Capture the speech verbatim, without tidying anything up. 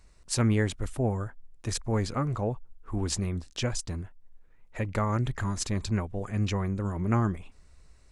Some years before, this boy's uncle, who was named Justin, had gone to Constantinople and joined the Roman army.